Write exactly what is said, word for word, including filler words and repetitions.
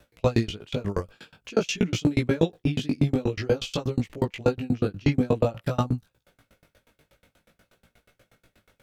plays, et cetera. Just shoot us an email, easy email address, southern sports legends at gmail dot com.